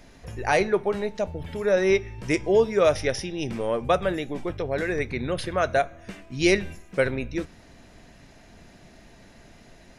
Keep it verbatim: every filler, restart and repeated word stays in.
A él lo pone en esta postura de, de odio hacia sí mismo. Batman le inculcó estos valores de que no se mata y él permitió